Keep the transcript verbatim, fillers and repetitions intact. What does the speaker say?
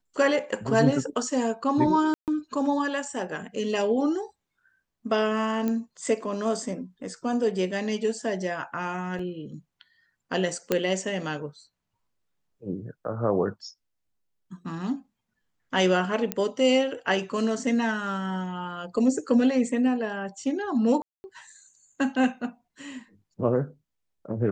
¿Cuál es, No cuál sé es, si- o sea, cómo Digo, van, cómo va la saga? En la uno van, se conocen, es cuando llegan ellos allá al, a la escuela esa de magos. sí, a Hogwarts. Ajá. Ahí va Harry Potter, ahí conocen a, ¿cómo, se- cómo le dicen a la china? Mug. A ver, a ver,